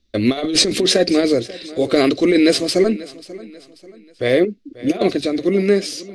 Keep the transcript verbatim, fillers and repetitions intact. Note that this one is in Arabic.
ما باسم فور ساعة ما نزل، هو كان عند كل الناس مثلا، فاهم؟ لا، ما كانش عند كل الناس.